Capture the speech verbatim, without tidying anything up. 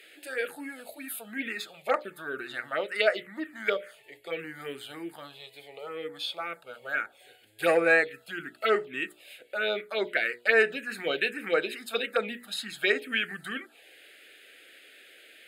een goede, goede formule is om wakker te worden, zeg maar. Want ja, ik moet nu wel, ik kan nu wel zo gaan zitten van, oh, ik ben slaperig. Maar ja, dat werkt natuurlijk ook niet. Um, Oké, okay. uh, dit is mooi, dit is mooi. Dit is iets wat ik dan niet precies weet hoe je het moet doen.